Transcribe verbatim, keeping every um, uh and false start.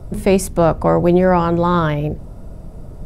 Facebook or when you're online,